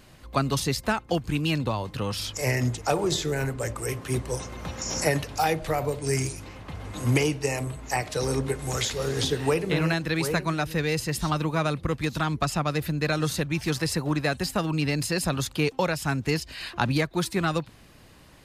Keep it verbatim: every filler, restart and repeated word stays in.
cuando se está oprimiendo a otros. And I was surrounded by great people, and I probably En una entrevista con la C B S esta madrugada, el propio Trump pasaba a defender a los servicios de seguridad estadounidenses, a los que horas antes había cuestionado